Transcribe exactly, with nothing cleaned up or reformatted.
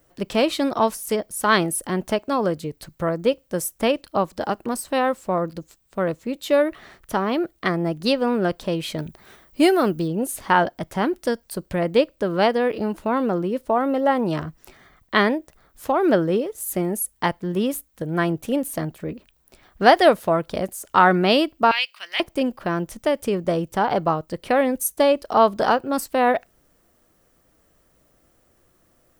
application of science and technology to predict the state of the atmosphere for, the, for a future time and a given location. Human beings have attempted to predict the weather informally for millennia, and formally since at least the nineteenth century. Weather forecasts are made by collecting quantitative data about the current state of the atmosphere